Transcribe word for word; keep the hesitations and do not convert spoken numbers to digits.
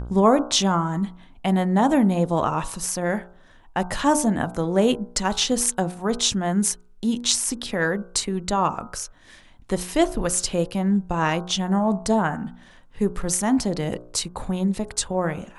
Lord John and another naval officer, a cousin of the late Duchess of Richmond's, each secured two dogs. The fifth was taken by General Dunn, who presented it to Queen Victoria.